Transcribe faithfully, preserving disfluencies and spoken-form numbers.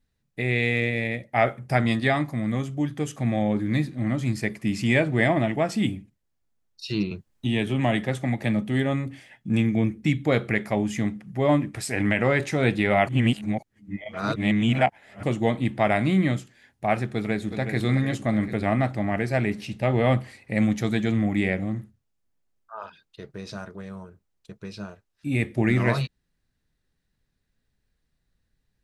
Eh, ah, también llevan como unos bultos como de unos, unos insecticidas, weón, algo así. Sí, Y esos maricas como que no tuvieron ningún tipo de precaución, weón, pues el mero hecho de llevar y mismo ah, tiene mil arcos, weón, y para niños, parce, pues resulta que esos niños cuando empezaron a tomar esa lechita, weón, eh, muchos de ellos murieron. ah, qué pesar, weón, qué pesar. Y de pura No,